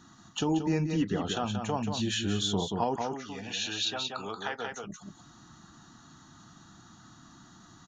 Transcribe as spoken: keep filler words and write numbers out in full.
周边地表上撞击时所抛出岩石相隔开的处。